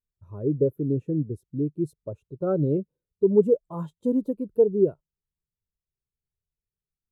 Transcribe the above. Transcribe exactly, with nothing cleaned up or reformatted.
High definition display की स्पष्टता ने तो मुझे आश्चर्यचकित कर दिया।